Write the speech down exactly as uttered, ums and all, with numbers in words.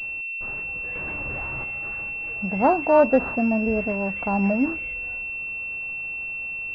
Два года симулировал кому?